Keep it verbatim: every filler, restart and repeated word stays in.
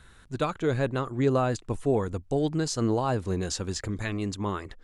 The doctor had not realized before the boldness and liveliness of his companion's mind.